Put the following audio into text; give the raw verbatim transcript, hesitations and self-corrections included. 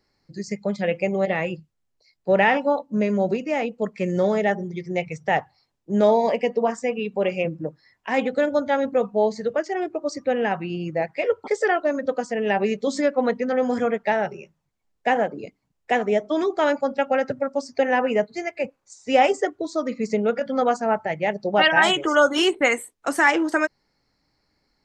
Tú dices, cónchale, que no era ahí. Por algo me moví de ahí porque no era donde yo tenía que estar. No es que tú vas a seguir, por ejemplo, ay, yo quiero encontrar mi propósito. ¿Cuál será mi propósito en la vida? ¿Qué, es lo- qué será lo que me toca hacer en la vida? Y tú sigues cometiendo los mismos errores cada día, cada día, cada día. Tú nunca vas a encontrar cuál es tu propósito en la vida. Tú tienes que, si ahí se puso difícil, no es que tú no vas a batallar, tú Pero ahí tú batallas. lo dices, o sea, ahí justamente.